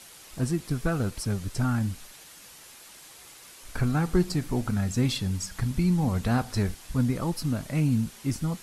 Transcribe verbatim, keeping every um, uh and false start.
as it develops over time. Collaborative organizations can be more adaptive when the ultimate aim is not